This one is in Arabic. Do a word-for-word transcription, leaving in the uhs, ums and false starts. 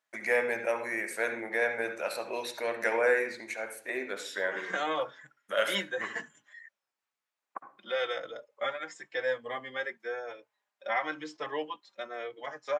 جامد قوي، فيلم جامد، اخد اوسكار، جوائز، مش عارف ايه، بس يعني اه مين ده؟ لا لا لا، انا نفس الكلام. رامي مالك ده عمل مستر روبوت. انا واحد صاحبي